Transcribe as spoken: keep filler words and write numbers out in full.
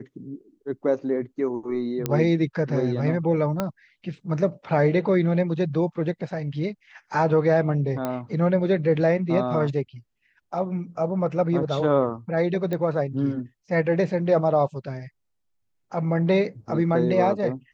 Request late क्यों हुई, ये हुई। वही दिक्कत है, वही है वही ना। मैं बोल रहा हूँ ना कि मतलब फ्राइडे को इन्होंने मुझे दो प्रोजेक्ट असाइन किए, आज हो गया है मंडे, हाँ इन्होंने मुझे डेडलाइन दी है हाँ। थर्सडे की। अब अब मतलब ये बताओ, अच्छा। फ्राइडे को देखो असाइन किए, हम्म। सैटरडे संडे हमारा ऑफ होता है, अब मंडे, अभी सही मंडे आज बात है, है।